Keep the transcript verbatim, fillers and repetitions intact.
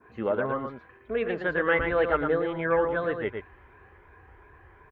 two other ones. Somebody even said there might be like a million-year-old jellyfish.